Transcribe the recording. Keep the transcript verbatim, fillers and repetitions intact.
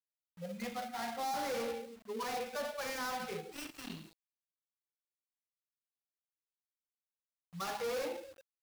બંને પર કાંટો આવે તો આ એક જ પરિણામ છે ટીટી માટે